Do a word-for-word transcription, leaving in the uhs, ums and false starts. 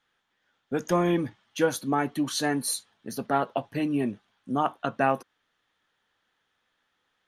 The term "just my two cents" is about opinion, not about